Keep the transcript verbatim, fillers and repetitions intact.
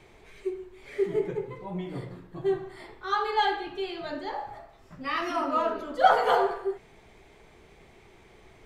अमिलो अमिलो के के भन्छ नाम हो गर्छु